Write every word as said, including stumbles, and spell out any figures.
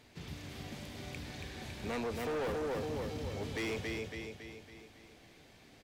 Number four will be